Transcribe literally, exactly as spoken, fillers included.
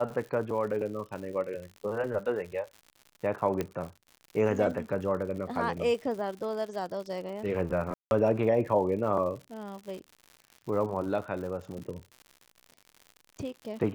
तक का जो ऑर्डर करना हो खाने का ऑर्डर करना दो हजार ज्यादा जाएंगे यार। क्या खाओगे इतना? एक हजार तक का जो ऑर्डर करना खा हाँ लेना। एक हजार दो हजार ज्यादा हो जाएगा यार। एक हजार हाँ दो हजार के क्या ही खाओगे ना, हाँ भाई पूरा मोहल्ला खा ले बस में तो। ठीक है ठीक